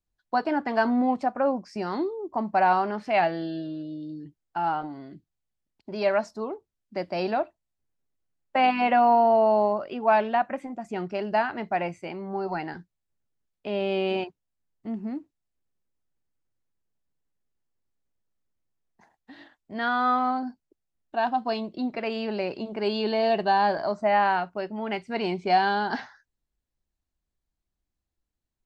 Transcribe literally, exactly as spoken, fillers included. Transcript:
Puede que no tenga mucha producción comparado, no sé, al um, The Eras Tour de Taylor, pero igual la presentación que él da me parece muy buena. Eh, ujú. No, Rafa, fue in- increíble, increíble de verdad. O sea, fue como una experiencia